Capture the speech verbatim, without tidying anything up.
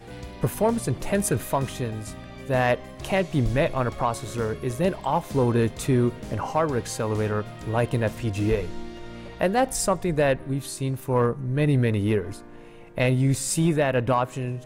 Performance-intensive functions that can't be met on a processor is then offloaded to a hardware accelerator like an F P G A. And that's something that we've seen for many, many years. And you see that adoption